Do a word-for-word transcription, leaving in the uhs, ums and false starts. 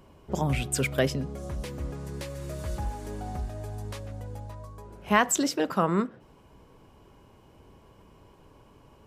Branche zu sprechen. Herzlich willkommen